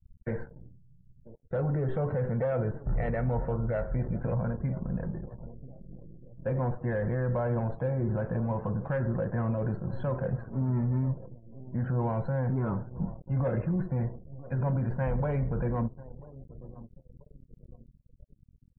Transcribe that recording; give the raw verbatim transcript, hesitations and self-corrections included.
Say we did a showcase in Dallas, and that motherfucker got fifty to a hundred people in that bitch. They gonna scare everybody on stage like they motherfucking crazy, like they don't know this is a showcase. Mm-hmm. You feel what I'm saying? Yeah. You go to Houston, it's gonna be the same way, but they're gonna